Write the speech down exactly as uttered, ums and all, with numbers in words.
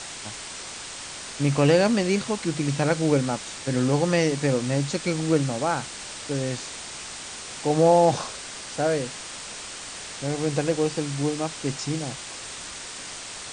Mi colega me dijo que utilizara Google Maps, pero luego me, pero me ha dicho que Google no va. Entonces, ¿cómo? ¿Sabes? Tengo que preguntarle cuál es el Google Maps de China.